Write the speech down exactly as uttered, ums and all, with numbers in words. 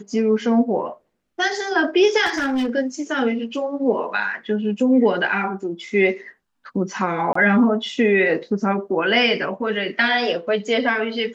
记录生活。但是呢，B 站上面更倾向于是中国吧，就是中国的 U P 主去吐槽，然后去吐槽国内的，或者当然也会介绍一些